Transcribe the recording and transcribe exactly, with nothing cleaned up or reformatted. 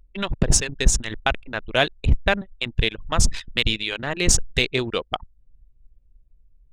pinos presentes en el Parque Natural están entre los más meridionales de Europa.